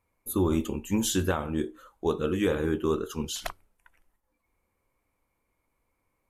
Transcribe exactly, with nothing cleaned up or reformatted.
作为一种军事战略获得了越来越多的重视。